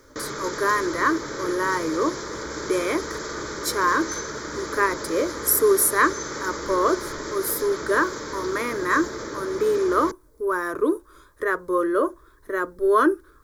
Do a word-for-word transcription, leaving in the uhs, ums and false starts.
oganda, olayo, dek, chak, mkate, susa, apoth, osuga, omena, ondilo, waru, rabolo, rabuon,